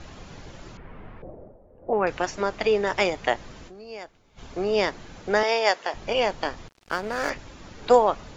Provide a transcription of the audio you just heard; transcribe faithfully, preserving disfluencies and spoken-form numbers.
Ой, посмотри на это. Нет, нет, на это, это. Она? То,